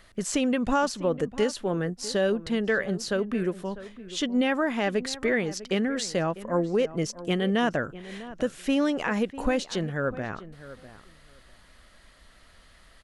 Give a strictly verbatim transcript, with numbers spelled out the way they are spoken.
It seemed impossible that this woman, so tender and so beautiful, should never have experienced in herself or witnessed in another the feeling I had questioned her about.